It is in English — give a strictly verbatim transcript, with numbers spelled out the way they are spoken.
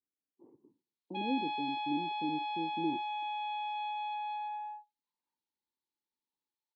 An older gentleman tends to his neck.